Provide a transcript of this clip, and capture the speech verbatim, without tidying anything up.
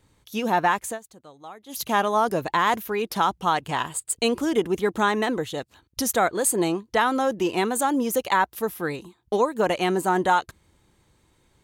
you have access to the largest catalog of ad-free top podcasts included with your Prime membership. To start listening, download the Amazon Music app for free or go to amazon dot com.